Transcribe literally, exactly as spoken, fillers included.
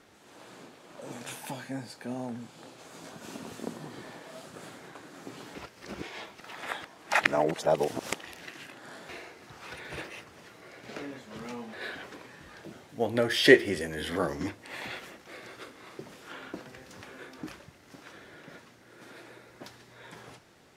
Fucking scum. No, saddle. In his room. Well, no shit, he's in his room.